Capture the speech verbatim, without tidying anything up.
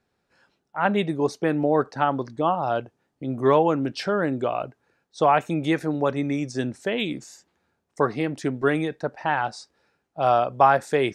I need to go spend more time with God and grow and mature in God so I can give him what he needs in faith for him to bring it to pass uh, by faith.